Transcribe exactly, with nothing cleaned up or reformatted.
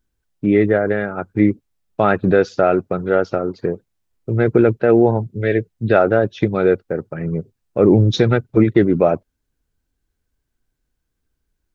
किए जा रहे हैं आखिरी पाँच दस साल पंद्रह साल से, तो मेरे को लगता है वो हम मेरे ज्यादा अच्छी मदद कर पाएंगे, और उनसे मैं खुल के भी बात